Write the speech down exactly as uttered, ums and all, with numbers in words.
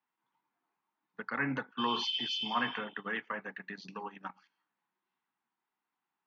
The current that flows is monitored to verify that it is low enough.